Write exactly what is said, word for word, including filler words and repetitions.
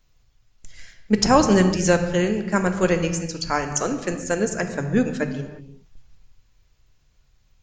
Mit Tausenden dieser Brillen kann man vor der nächsten totalen Sonnenfinsternis ein Vermögen verdienen.